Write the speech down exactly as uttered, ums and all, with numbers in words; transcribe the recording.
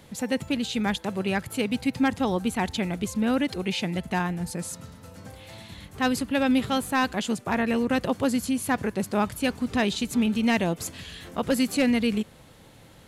სადაც თბილისში მასშტაბური აქციები თვითმმართველობის არჩევნების მეორე ტურის შემდეგ დაანონსეს. თავისუფლება მიხეილ სააკაშვილს პარალელურად ოპოზიციის საპროტესტო აქცია ქუთაისშიც მიმდინარეობს. ოპოზიციონერი